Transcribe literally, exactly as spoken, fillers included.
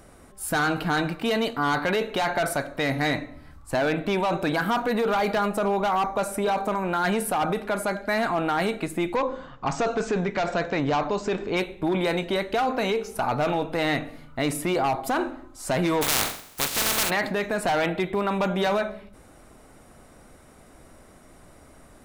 सांख्यांकिकी यानी आंकड़े क्या कर सकते हैं, इकहत्तर। तो यहां पे जो राइट आंसर होगा आपका सी ऑप्शन, ना ही साबित कर सकते हैं और ना ही किसी को असत्य सिद्ध कर सकते हैं, या तो सिर्फ एक टूल यानी कि क्या होते हैं, एक साधन होते हैं। सी ऑप्शन सही होगा। क्वेश्चन नंबर नेक्स्ट देखते हैं, बहत्तर नंबर दिया हुआ है,